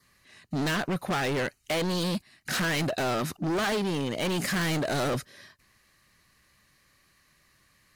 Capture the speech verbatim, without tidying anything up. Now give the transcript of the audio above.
not require any kind of lighting, any kind of